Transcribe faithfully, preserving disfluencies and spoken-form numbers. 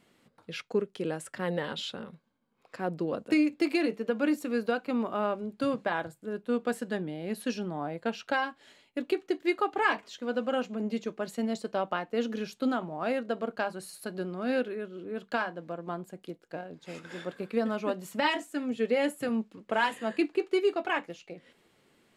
iš kur kilęs, ką neša, ką duoda. Tai, tai gerai, tai dabar įsivaizduokim, tu, per, tu pasidomėjai, sužinojai kažką ir kaip taip vyko praktiškai. Va dabar aš bandyčiau parsinešti tavo patį, aš grįžtu namo ir dabar ką susisodinu ir, ir, ir ką dabar man sakyt, ką čia dabar kiekvieną žodį sversim, žiūrėsim, prasmę, kaip, kaip tai vyko praktiškai.